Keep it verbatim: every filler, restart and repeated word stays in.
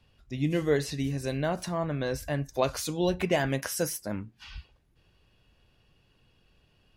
The university has an autonomous and flexible academic system.